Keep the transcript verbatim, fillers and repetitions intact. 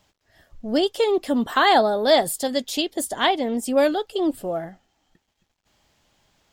We can compile a list of the cheapest items you are looking for.